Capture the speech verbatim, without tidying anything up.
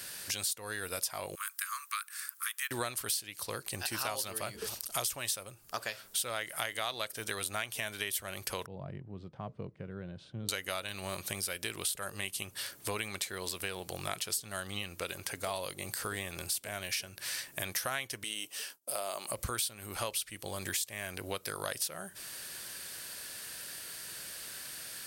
origin story, or that's how it went down. But I did run for city clerk in two thousand five. I was twenty-seven. Okay. So I, I got elected. There was nine candidates running total. I was a top vote getter, and as soon as I got in, one of the things I did was start making voting materials available, not just in Armenian, but in Tagalog, in Korean, and Spanish, and, and trying to be um, a person who helps people understand what their rights are.